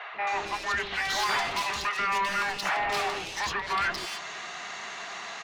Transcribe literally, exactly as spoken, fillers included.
All the way to